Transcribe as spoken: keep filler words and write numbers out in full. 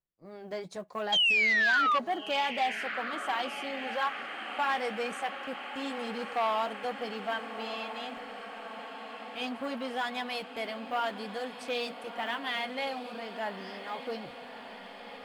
Mhmm, dei cioccolatini, anche perché adesso, come sai, si usa fare dei sacchettini ricordo per i bambini in cui bisogna mettere un po' di dolcetti, caramelle e un regalino, quin